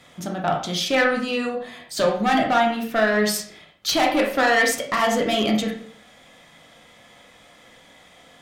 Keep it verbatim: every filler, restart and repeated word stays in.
I'm about to share with you, so run it by me first, check it first, as it may interfere